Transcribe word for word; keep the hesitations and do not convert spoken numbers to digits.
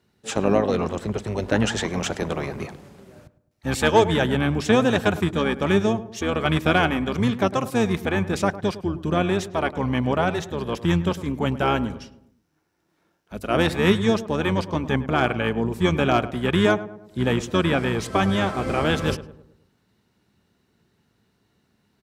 a lo largo de los doscientos cincuenta años que seguimos haciéndolo hoy en día. En Segovia y en el Museo del Ejército de Toledo se organizarán en dos mil catorce diferentes actos culturales para conmemorar estos doscientos cincuenta años. A través de ellos podremos contemplar la evolución de la artillería y la historia de España a través de